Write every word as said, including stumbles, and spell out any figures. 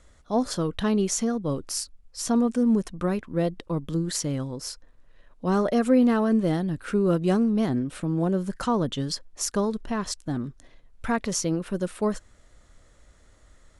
Also tiny sailboats, some of them with bright red or blue sails, while every now and then a crew of young men from one of the colleges sculled past them, practicing for the fourth